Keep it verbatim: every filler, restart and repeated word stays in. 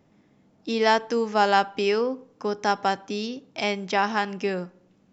Elattuvalapil Gottipati and Jahangir